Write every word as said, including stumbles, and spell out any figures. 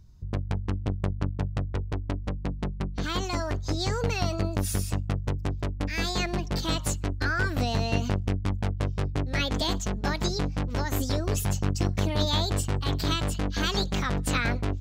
Hello, humans. I am Cat Orville. My dead body was used to create a cat helicopter.